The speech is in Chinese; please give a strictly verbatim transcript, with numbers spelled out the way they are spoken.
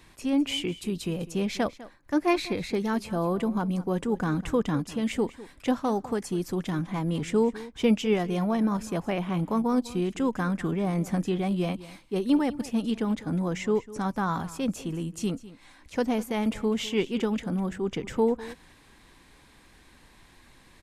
坚持拒绝接受。刚开始是要求中华民国驻港处长签署，之后扩及组长和秘书，甚至连外贸协会和观光局驻港主任层级人员也因为不签一中承诺书遭到限期离境。邱太三出示一中承诺书指出，